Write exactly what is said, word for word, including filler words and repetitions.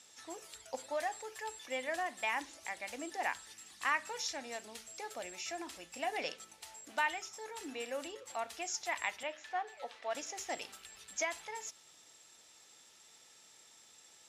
school और कोरापुट प्रेरणा dance academy द्वारा आकर्षणीय नृत्य परिवेषण होइतिला बेले बालेश्वर मेलोडी ऑर्केस्ट्रा अट्रैक्शन और परिशेष रे यात्रा